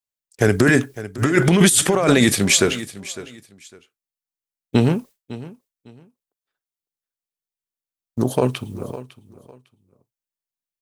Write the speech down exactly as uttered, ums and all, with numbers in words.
Yani böyle yani böyle bunu bir spor haline getirmişler. Hı hı. Hı hı. Hı hı. Yok artık ya.